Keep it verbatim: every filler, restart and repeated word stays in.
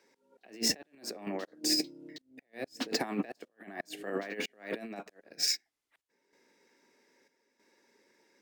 As he said in his own words, Paris, the town best organized for a writer to write in that there is.